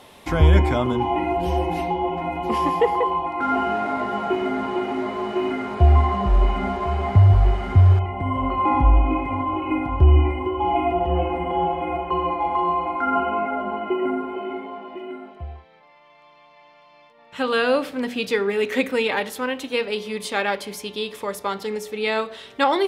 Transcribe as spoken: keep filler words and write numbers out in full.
Train a coming. Hello from the future. Really quickly, I just wanted to give a huge shout out to SeatGeek for sponsoring this video. Not only